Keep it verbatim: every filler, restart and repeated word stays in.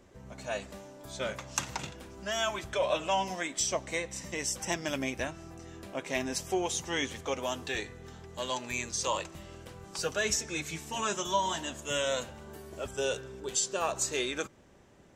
Okay, so now we've got a long reach socket. It's ten millimeter. Okay, and there's four screws we've got to undo along the inside. So basically, if you follow the line of the of the which starts here, you look